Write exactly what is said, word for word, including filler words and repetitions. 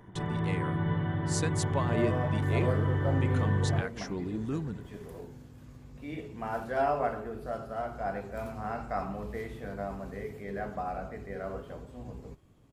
to the air, since by it the air becomes actually luminous. की माझ्या वाढदिवसाचा कार्यक्रम हा कामोठे शहरामध्ये गेल्या बारा ते तेरा वर्षापासून होतो.